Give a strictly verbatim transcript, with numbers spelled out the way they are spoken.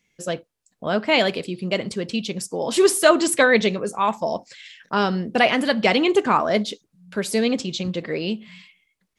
was like, well, okay, like if you can get into a teaching school. She was so discouraging. It was awful. Um, but I ended up getting into college, pursuing a teaching degree.